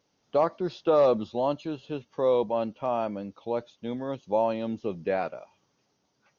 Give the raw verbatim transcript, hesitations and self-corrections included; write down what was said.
Doctor Stubbs launches his probe on time and collects numerous volumes of data.